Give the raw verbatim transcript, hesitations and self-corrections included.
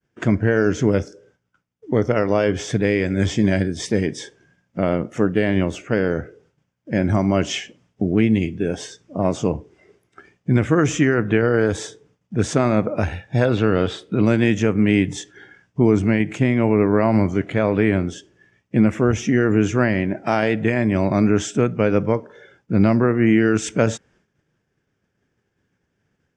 compares with with our lives today in this United States uh, for Daniel's prayer and how much we need this also. In the first year of Darius, the son of Ahasuerus, the lineage of Medes, who was made king over the realm of the Chaldeans, in the first year of his reign, I, Daniel, understood by the book the number of years specified